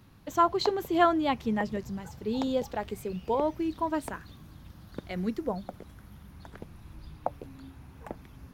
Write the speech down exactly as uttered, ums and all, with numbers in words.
O pessoal costuma se reunir aqui nas noites mais frias para aquecer um pouco e conversar. É muito bom.